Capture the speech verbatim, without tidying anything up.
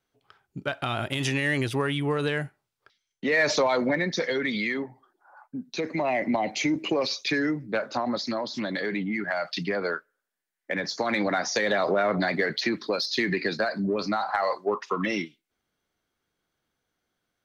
uh, engineering is where you were there? Yeah. So I went into O D U, took my, my two plus two that Thomas Nelson and O D U have together. And it's funny when I say it out loud and I go two plus two, because that was not how it worked for me.